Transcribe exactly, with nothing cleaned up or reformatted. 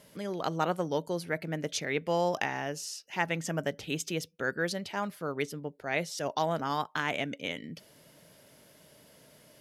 A lot of the locals recommend the Cherry Bowl as having some of the tastiest burgers in town for a reasonable price. So all in all, I am in.